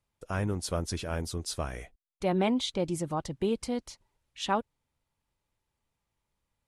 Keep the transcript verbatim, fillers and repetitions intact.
einundzwanzig, eins und zwei. Der Mensch, der diese Worte betet, schaut